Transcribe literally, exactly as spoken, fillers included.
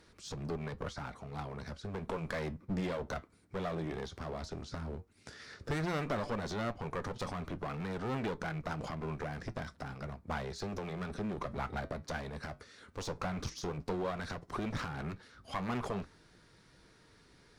สมดุลในประสาทของเรานะครับซึ่งเป็นกลไกเดียวกับเวลาเราอยู่ในสภาวะซึมเศร้าทีนี้ทั้งนั้นแต่ละคนอาจจะได้รับผลกระทบจากความผิดหวังในเรื่องเดียวกันตามความรุนแรงที่แตกต่างกันออกไปซึ่งตรงนี้มันขึ้นอยู่กับหลากหลายปัจจัยนะครับประสบการณ์ส่วนตัวนะครับพื้นฐานความมั่นคง